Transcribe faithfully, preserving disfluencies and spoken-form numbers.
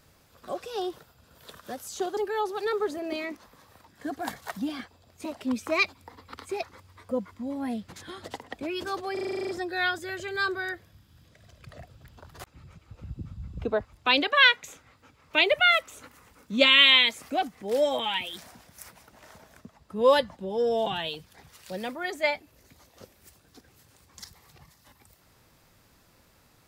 Okay, let's show the girls what number's in there. Cooper, yeah. Sit, can you sit? Sit. Good boy. There you go, boys and girls. There's your number. Cooper, find a box. Find a box. Yes, good boy. Good boy. What number is it?